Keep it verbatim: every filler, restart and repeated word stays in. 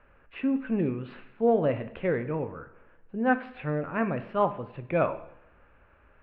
Two canoes full they had carried over. The next turn I myself was to go.